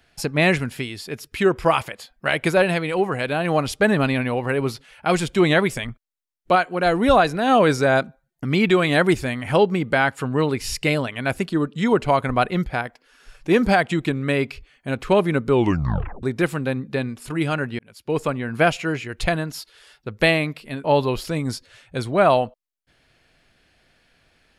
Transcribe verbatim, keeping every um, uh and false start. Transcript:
asset management fees. It's pure profit, right? Because I didn't have any overhead. I didn't want to spend any money on any overhead. It was I was just doing everything. But what I realize now is that me doing everything held me back from really scaling. And I think you were you were talking about impact. The impact you can make in a twelve-unit building is different than, than three hundred units, both on your investors, your tenants, the bank, and all those things as well.